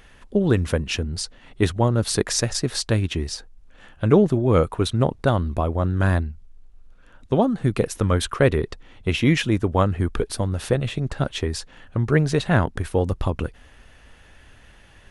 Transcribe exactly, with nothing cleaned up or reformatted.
All inventions is one of successive stages, and all the work was not done by one man. The one who gets the most credit is usually the one who puts on the finishing touches and brings it out before the public.